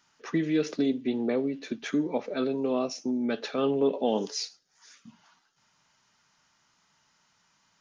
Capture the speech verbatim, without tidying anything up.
Previously been married to two of Eleanor's maternal aunts.